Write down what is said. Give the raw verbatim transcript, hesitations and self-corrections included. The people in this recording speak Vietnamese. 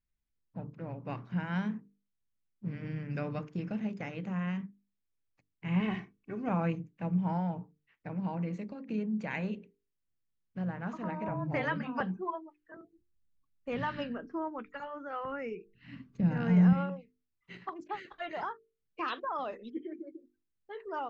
Một đồ vật hả? Ừm, đồ vật gì có thể chạy ta? À, đúng rồi, đồng hồ. Đồng hồ thì sẽ có kim chạy, nên là nó Ồ, sẽ là cái đồng thế hồ là đúng mình vẫn không? thua một câu. Thế là mình vẫn thua một câu rồi. Trời Trời ơi, ơi, không chơi nữa. Chán rồi. Tức rồi.